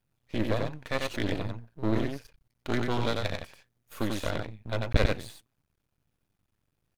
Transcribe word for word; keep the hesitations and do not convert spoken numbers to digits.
Hufen, Cellfilion, wyth, dwy fil a deg, Phwysau, Nan Peris.